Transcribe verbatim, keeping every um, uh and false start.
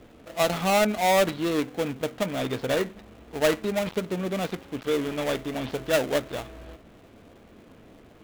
अरहान और ये कौन प्रथम I guess right, whitey monster तुम लोग दोनों ऐसे पूछ रहे हो, यू नो वाइटी मॉन्स्टर क्या हुआ क्या?